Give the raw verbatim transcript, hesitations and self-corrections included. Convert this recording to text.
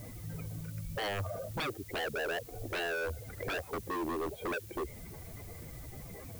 Uh, multiply by that by half of the selected